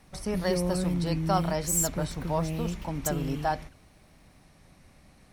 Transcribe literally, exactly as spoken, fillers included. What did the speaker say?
Consta i resta subjecte al règim de pressupostos, comptabilitat